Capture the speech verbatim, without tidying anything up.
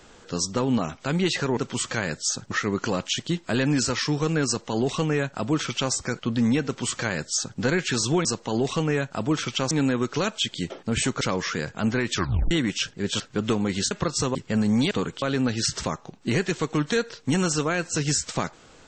здаўна. Там есть хорошо допускаецца вышэвыкладчыкі, але яны зашуганыя, запалоханыя, а большая частка туды не допускаецца. Дарэчы, звонь запалоханыя, а большая частка выкладчыкі, на ўсё качаўшыя, Андрэй Чуркевіч, вядомы гістфак, працавалі, яны не торкалі на гістфаку. І гэты факультэт не называецца гістфак.